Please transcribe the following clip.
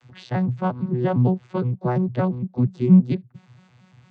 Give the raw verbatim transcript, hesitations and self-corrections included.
Sản phẩm là một phần quan trọng của chiến dịch.